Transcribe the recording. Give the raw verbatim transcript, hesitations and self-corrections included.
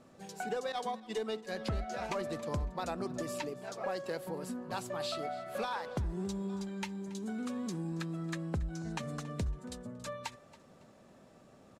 See the way I walk, you they make a trip. Boys they talk, but I know they sleep. White Air Force, that's my shit. Fly.